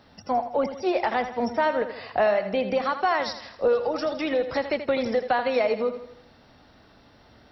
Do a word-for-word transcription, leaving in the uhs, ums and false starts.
sont aussi responsables euh, des dérapages. Euh, Aujourd'hui, le préfet de police de Paris a évoqué